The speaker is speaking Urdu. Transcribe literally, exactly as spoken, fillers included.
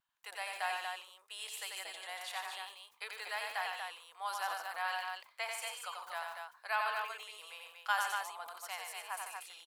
ابتدائی تعلیم پیر سید جنید شاہی نے ابتدائی تعلیم موضع بہرحال تحصیل کہوٹہ راولپنڈی میں قاضی محمد حسین سے حاصل کی۔